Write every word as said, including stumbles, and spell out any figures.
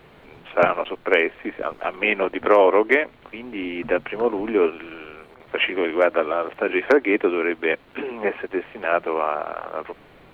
saranno soppressi a, a meno di proroghe, quindi dal primo luglio il fascicolo che riguarda la strage di Falghetto dovrebbe essere destinato a